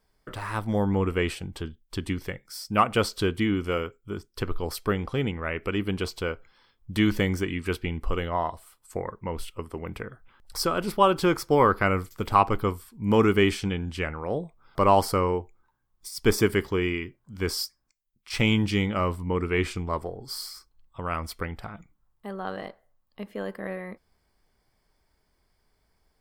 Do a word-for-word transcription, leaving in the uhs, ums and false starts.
to have more motivation to to do things, not just to do the the typical spring cleaning, right, but even just to do things that you've just been putting off for most of the winter. So I just wanted to explore kind of the topic of motivation in general, but also specifically this changing of motivation levels around springtime. I love it. I feel like our